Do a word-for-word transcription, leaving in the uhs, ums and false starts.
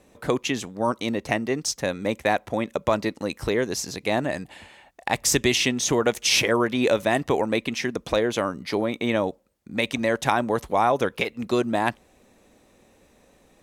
Coaches weren't in attendance to make that point abundantly clear. This is, again, an exhibition sort of charity event, but we're making sure the players are enjoying, you know, making their time worthwhile. They're getting good match.